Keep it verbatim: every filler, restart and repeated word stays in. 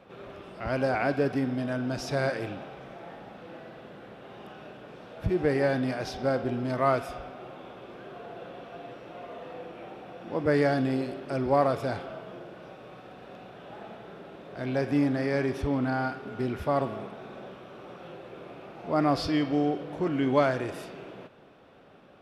على عدد من المسائل في بيان أسباب الميراث وبيان الورثة الذين يرثون بالفرض ونصيب كل وارث.